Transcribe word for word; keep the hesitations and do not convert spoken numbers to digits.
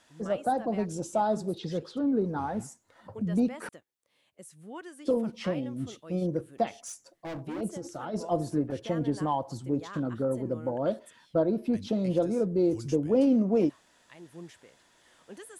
is a type of exercise which is extremely nice because no change in the text of the exercise. Obviously, the change is not switching a girl with a boy, but if you change a little bit the way in which